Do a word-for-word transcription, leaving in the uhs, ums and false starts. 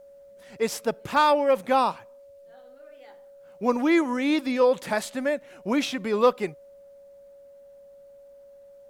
It's the power of God. Hallelujah. When we read the Old Testament, we should be looking